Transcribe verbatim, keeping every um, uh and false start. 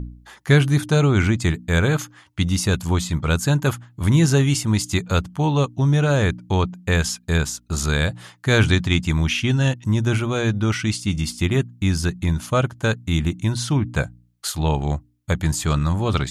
Каждый второй житель эр эф, пятьдесят восемь процентов, вне зависимости от пола, умирает от эс эс зэ, каждый третий мужчина не доживает до шестидесяти лет из-за инфаркта или инсульта. К слову, о пенсионном возрасте.